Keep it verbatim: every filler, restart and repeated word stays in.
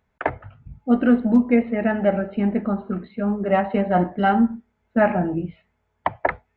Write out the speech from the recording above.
Otros buques eran de reciente construcción gracias al Plan Ferrandis.